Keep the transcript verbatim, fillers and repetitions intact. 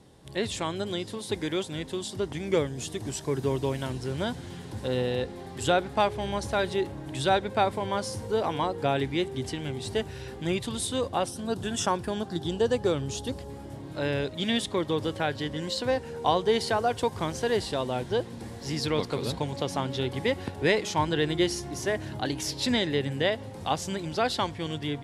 Evet, şu anda Nautilus'ta görüyoruz. Nautilus'u da dün görmüştük üst koridorda oynandığını. Ee, güzel bir performans tercih, güzel bir performanstı ama galibiyet getirmemişti. Nautilus'u aslında dün Şampiyonluk Ligi'nde de görmüştük. Ee, yine üst koridorda tercih edilmişti ve aldığı eşyalar çok kanser eşyalardı. Zizrot kapısı, komuta sancağı gibi ve şu anda Renegades ise Alex için ellerinde aslında imza şampiyonu diye